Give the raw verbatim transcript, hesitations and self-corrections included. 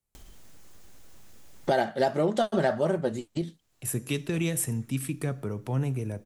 Para, la pregunta me la puedes repetir. Dice, ¿qué teoría científica propone que la